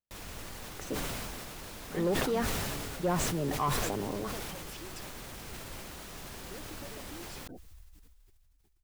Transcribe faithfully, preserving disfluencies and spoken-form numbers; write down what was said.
Lukija Jasmin Ahvenolla.